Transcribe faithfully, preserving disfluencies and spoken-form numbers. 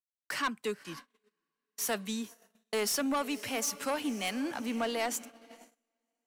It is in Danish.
kampdygtigt. Så vi, øh, så må vi passe på hinanden, og vi må lade os